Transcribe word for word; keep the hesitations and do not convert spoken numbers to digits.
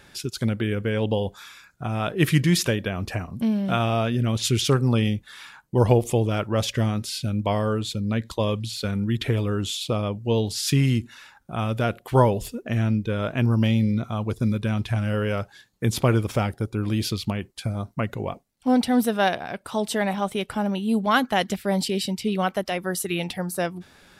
So it's going to be available uh, if you do stay downtown. Mm. Uh, you know, so certainly we're hopeful that restaurants and bars and nightclubs and retailers uh, will see uh, that growth and uh, and remain uh, within the downtown area in spite of the fact that their leases might uh, might go up. Well, in terms of a, a culture and a healthy economy, you want that differentiation too. You want that diversity in terms of